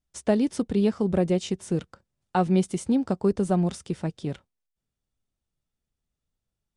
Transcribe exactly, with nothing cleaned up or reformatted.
В столицу приехал бродячий цирк, а вместе с ним какой-то заморский факир.